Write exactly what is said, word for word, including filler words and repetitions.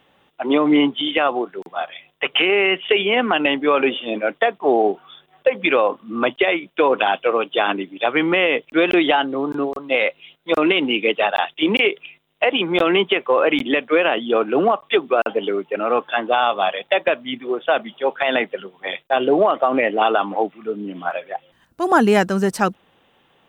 အမျိုးမြင်ကြီးကြဖို့လိုပါတယ်တကယ်စိတ်ရင်းမှန်နိုင်ပြောလို့ရှိရင်တော့တက်ကိုတိတ်ပြီးတော့မကြိုက်တော့တာတော်တော်ကြာနေပြီဒါပေမဲ့တွဲလို့ရနိုးနိုးနဲ့ညှော်လင့်နေကြကြတာဒီနေ့အဲ့ဒီမျောလင့်ချက်ကိုအဲ့ဒီလက်တွဲတာကြီးရောလုံးဝပြုတ်သွားတယ်လို့ကျွန်တော်တို့ခံစားရပါတယ်တက်ကပြည်သူကိုစပြီးကြောခိုင်းလိုက်တယ်လို့ပဲဒါလုံးဝကောင်းတဲ့လားလာမဟုတ်ဘူးလို့မြင်ပါတယ်ဗျပုံမှန်၄၃၆